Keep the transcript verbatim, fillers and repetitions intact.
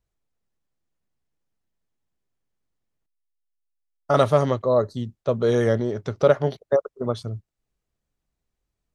انا فاهمك اه اكيد. طب إيه يعني تقترح ممكن نعمل ايه مثلا؟